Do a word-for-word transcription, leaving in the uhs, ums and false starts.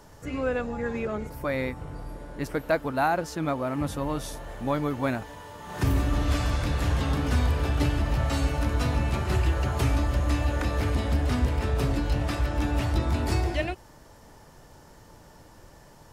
Sí, era muy bien. Fue espectacular, se me aguaron los ojos, muy muy buena.